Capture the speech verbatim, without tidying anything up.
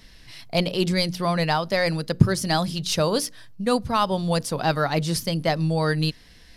and Adrian throwing it out there, and with the personnel he chose, no problem whatsoever. I just think that more need.